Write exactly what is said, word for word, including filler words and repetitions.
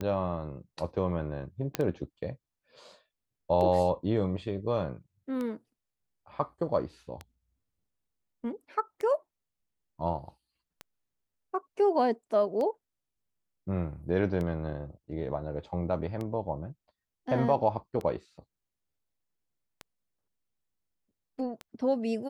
완전 어떻게 보면은 힌트를 줄게. 혹시, 어, 이 음식은 음, 학교가 있어. 음? 학교? 어, 학교가 있다고? 음, 예를 들면은 이게 만약에 정답이 햄버거면 응. 햄버거 학교가 있어. 뭐, 더 미국